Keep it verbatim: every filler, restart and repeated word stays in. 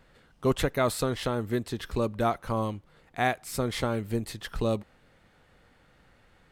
Go check out sunshine vintage club dot com, at sunshine vintage club.